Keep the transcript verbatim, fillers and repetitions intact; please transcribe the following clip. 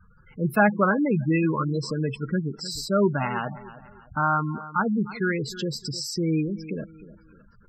In fact, what I may do on this image, because it's so bad, um, I'd be curious just to see, let's get up